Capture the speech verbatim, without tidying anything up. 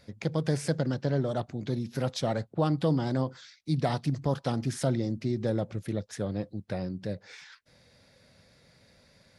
che potesse permettere loro appunto di tracciare quantomeno i dati importanti salienti della profilazione utente.